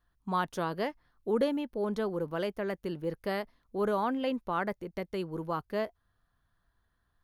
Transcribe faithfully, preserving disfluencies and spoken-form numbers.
மாற்றாக, உடெமி போன்ற ஒரு வலைத்தளத்தில் விற்க ஒரு ஆன்லைன் பாடத்திட்டத்தை உருவாக்க.